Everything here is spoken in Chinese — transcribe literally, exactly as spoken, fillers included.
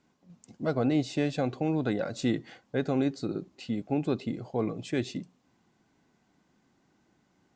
外管内切向通入的氩气为等离子体工作体或冷却气。